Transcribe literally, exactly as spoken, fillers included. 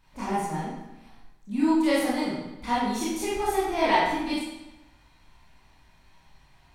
하지만 뉴욕주에서는 단 이십칠 퍼센트의 라틴계